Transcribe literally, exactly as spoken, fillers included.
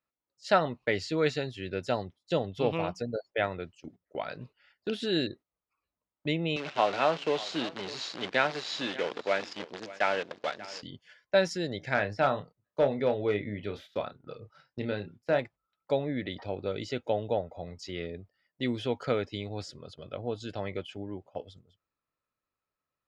像北市卫生局的这样这种做法，真的非常的主观。嗯、就是明明好，他说是你是你跟他是室友的关系，不是家人的关系。但是你看，像共用卫浴就算了，你们在公寓里头的一些公共空间，例如说客厅或什么什么的，或是同一个出入口什么什么。